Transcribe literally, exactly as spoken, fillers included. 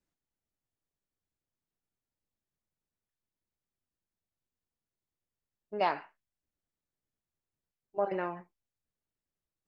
Ya, bueno,